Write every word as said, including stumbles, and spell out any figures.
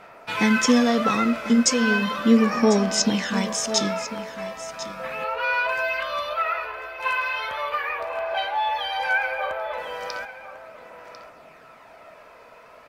Until I bump into you, you who holds my heart's key.